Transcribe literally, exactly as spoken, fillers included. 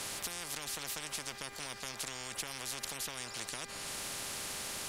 Vreau să le felicit de pe acum pentru ce am văzut, cum s-au implicat.